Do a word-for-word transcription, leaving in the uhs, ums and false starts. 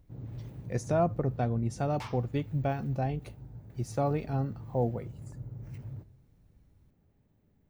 Estaba protagonizada por Dick Van Dyke y Sally Ann Howes.